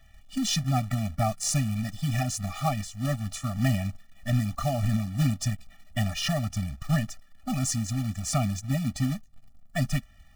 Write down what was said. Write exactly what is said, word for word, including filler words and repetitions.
He should not go about saying that he has the highest reverence for a man, and then call him a lunatic and a charlatan in print, unless he's willing to sign his name to it, and take